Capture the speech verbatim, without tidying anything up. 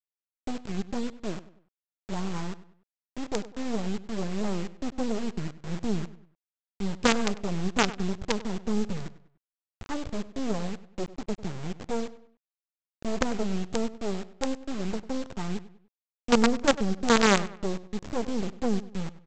都极相似。然而，如果新闻是人类自身的一种疾病，你将为可能造成的破坏终点。安图西龙只是个小儿科，古代的宇宙是分析人的疯狂，我们各种罪恶有其特定的性质。